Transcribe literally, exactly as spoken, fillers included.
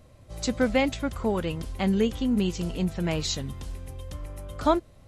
to prevent recording and leaking meeting information. Con